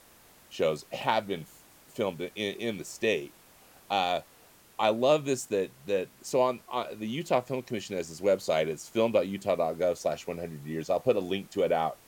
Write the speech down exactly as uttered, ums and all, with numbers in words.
shows have been filmed in, in the state. Uh, I love this that that so on, on the Utah Film Commission has this website. It's film dot utah dot gov slash one hundred years. I'll put a link to it out